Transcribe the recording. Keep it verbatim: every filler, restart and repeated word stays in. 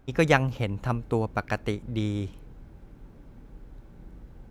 นี่ก็ยังเห็นทำตัวปกติดี